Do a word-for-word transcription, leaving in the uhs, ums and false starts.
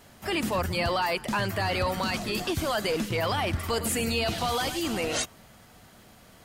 Калифорния Лайт, Онтарио Маки и Филадельфия Лайт по цене половины.